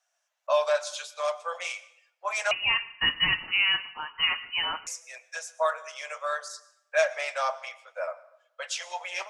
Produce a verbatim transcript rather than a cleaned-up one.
Oh, that's just not for me. Well, you know, in this part of the universe, that may not be for them. But you will be able